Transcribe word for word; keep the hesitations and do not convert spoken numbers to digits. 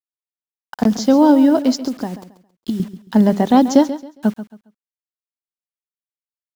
El seu avió és tocat i, en l'aterratge, el